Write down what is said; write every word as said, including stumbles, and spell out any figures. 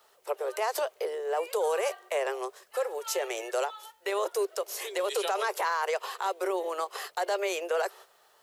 proprio al teatro, e l'autore erano Corbucci e Amendola. Devo tutto, Quindi, devo tutto diciamo... a Macario, a Bruno, ad Amendola.